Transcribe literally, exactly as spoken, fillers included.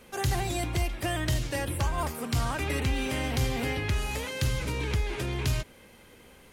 देखण ते साफ ना डरिए।